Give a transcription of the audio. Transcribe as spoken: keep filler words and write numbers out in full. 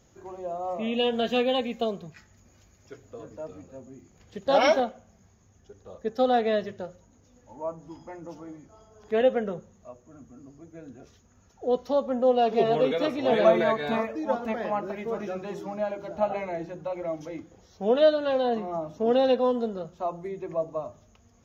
ਕੀ ਲੈਣ ਨਸ਼ਾ ਕਿਹੜਾ ਕੀਤਾ ਹੁਣ ਤੂੰ? ਚਿੱਟਾ ਪੀਤਾ ਬਈ। ਚਿੱਟਾ ਪੀਤਾ? ਚਿੱਟਾ ਕਿੱਥੋਂ ਲੈ ਕੇ ਆਇਆ ਚਿੱਟਾ? ਵਾਧੂ ਪਿੰਡੋਂ ਬਈ। ਕਿਹੜੇ ਪਿੰਡੋਂ? ਆਪਣੇ ਪਿੰਡੋਂ ਬਈ ਗਿਲ ਜਾ। ਉੱਥੋਂ ਪਿੰਡੋਂ ਲੈ ਕੇ ਆਇਆ ਤੇ ਇੱਥੇ ਕੀ ਲੈਣਾ? ਉੱਥੇ ਉੱਥੇ ਕੁਆਂਟਲੀ ਥੋੜੀ ਦਿੰਦੇ ਸੋਨੇ ਵਾਲੇ ਇਕੱਠਾ ਲੈਣਾ ਸੀ ਅੱਧਾ ਗ੍ਰਾਮ ਬਈ। ਸੋਨੇ ਵਾਲੇ ਲੈਣਾ ਸੀ? ਸੋਨੇ ਵਾਲੇ ਕੌਣ ਦਿੰਦਾ? ਸਾਬੀ ਤੇ ਬਾਬਾ।